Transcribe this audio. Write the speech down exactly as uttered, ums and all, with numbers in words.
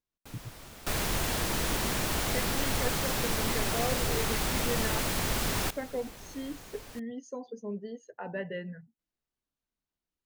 quatre mille quatre cent soixante-quatorze rue Guyénard, cinquante-six, huit cent soixante-dix à Baden